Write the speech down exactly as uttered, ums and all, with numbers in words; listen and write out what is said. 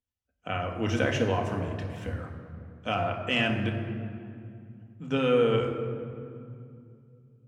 uh, which is actually a lot for me, to be fair. Uh, and the